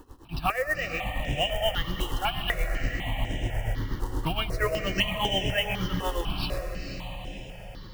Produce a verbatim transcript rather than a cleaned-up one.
entire day, online the entire day, going through all the legal things about